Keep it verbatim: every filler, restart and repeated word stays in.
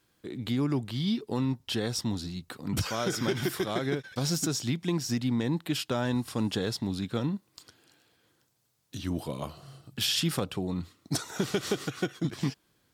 Geologie und Jazzmusik. Und zwar ist meine Frage, was ist das Lieblingssedimentgestein von Jazzmusikern? Jura. Schieferton.